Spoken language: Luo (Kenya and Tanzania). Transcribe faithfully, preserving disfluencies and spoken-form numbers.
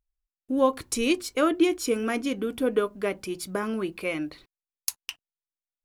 Wuok tich e odiechieng' ma ji duto dokga tich bang' wikend.